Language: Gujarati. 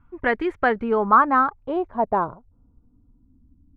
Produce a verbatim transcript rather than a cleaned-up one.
પ્રતિસ્પર્ધીઓમાંના એક હતા.